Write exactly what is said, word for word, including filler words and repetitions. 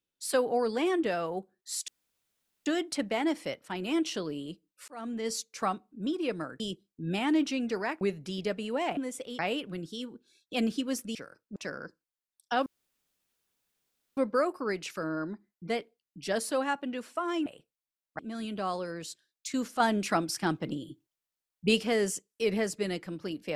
So Orlando stood to benefit financially from this Trump media merge. The managing director with D W A, this right when he and he was the director of a brokerage firm that just so happened to find a million dollars to fund Trump's company because it has been a complete failure.